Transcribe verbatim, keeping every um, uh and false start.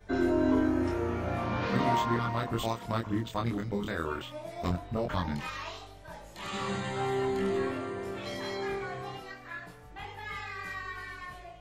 Previously on Microsoft Mike reads funny Windows errors. Uh, no comment.